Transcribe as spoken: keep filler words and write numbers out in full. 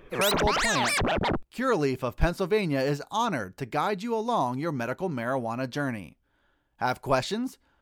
Credible Plant. Curaleaf of Pennsylvania is honored to guide you along your medical marijuana journey. Have questions?